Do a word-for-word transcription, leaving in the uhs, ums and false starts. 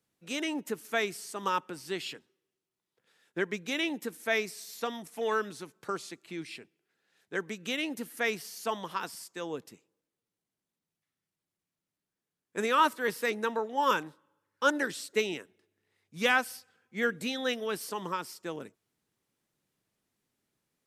beginning to face some opposition. They're beginning to face some forms of persecution. They're beginning to face some hostility. And the author is saying, number one, understand. Yes, you're dealing with some hostility.